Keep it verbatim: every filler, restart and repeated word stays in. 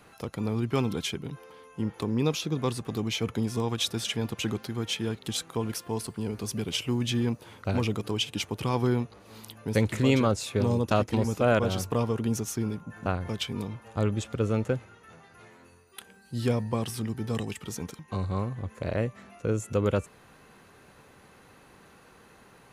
takie na ulubione dla ciebie. I to mi na przykład bardzo podoba się organizować te święta, przygotowywać się w jakikolwiek sposób, nie wiem, to zbierać ludzi, tak. może gotować jakieś potrawy. Więc ten klimat bardziej, świąt, no, no, ta atmosfera. Bardziej sprawy organizacyjne. Tak. Bardziej, no. A lubisz prezenty? Ja bardzo lubię darować prezenty. Aha, okej. Okay. To jest dobra